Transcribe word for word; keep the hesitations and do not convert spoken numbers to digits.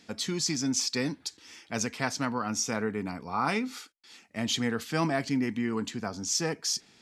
a two-season stint as a cast member on Saturday Night Live, and she made her film acting debut in two thousand six